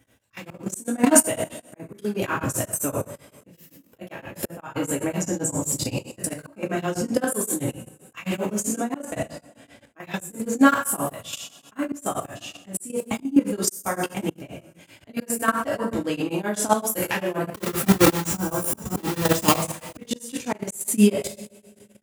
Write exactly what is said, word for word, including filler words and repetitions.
I don't listen to my husband, right? We're doing the opposite. So if, again, if the thought is like, my husband doesn't listen to me, it's like, okay, my husband does listen to me. I don't listen to my husband. My husband is not selfish. I'm selfish. And see if any of those spark anything. And it's not that we're blaming ourselves, like I don't want to blame ourselves, ourselves, but just to try to see it